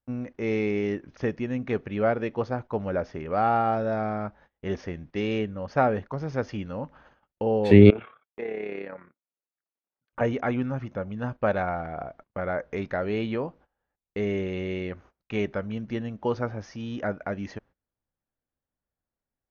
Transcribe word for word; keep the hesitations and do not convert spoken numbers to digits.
eh, se tienen que privar de cosas como la cebada, el centeno, ¿sabes? Cosas así, ¿no? O Sí, eh, hay, hay unas vitaminas para, para el cabello eh, que también tienen cosas así adicionales